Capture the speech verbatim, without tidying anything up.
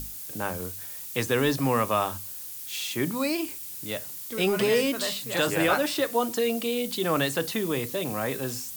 now is there is more of a, should we? Yeah. We engage? Yeah. Does yeah. the other ship want to engage? You know, and it's a two-way thing, right? There's